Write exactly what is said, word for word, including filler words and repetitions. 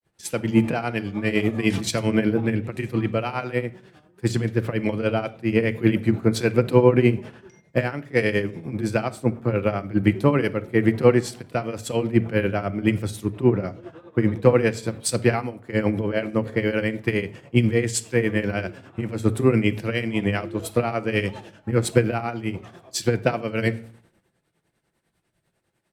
stabilità nel, nel, nel, diciamo, nel, nel partito liberale, specialmente fra i moderati e quelli più conservatori. È anche un disastro per uh, il Vittoria, perché il Vittoria si aspettava soldi per uh, l'infrastruttura. Quindi Vittoria sappiamo che è un governo che veramente investe nell'infrastruttura, nei treni, nelle autostrade, negli ospedali. Si aspettava veramente